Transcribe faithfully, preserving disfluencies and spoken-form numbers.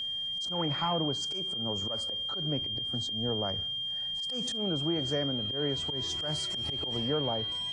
It's knowing how to escape from those ruts that could make a difference in your life. Stay tuned as we examine the various ways stress can take over your life